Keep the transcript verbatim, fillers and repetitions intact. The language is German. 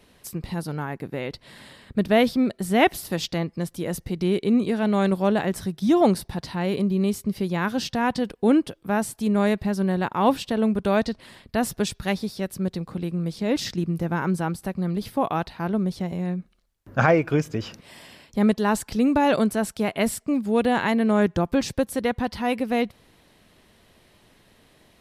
Personal gewählt. Mit welchem Selbstverständnis die S P D in ihrer neuen Rolle als Regierungspartei in die nächsten vier Jahre startet und was die neue personelle Aufstellung bedeutet, das bespreche ich jetzt mit dem Kollegen Michael Schlieben. Der war am Samstag nämlich vor Ort. Hallo Michael. Hi, grüß dich. Ja, mit Lars Klingbeil und Saskia Esken wurde eine neue Doppelspitze der Partei gewählt.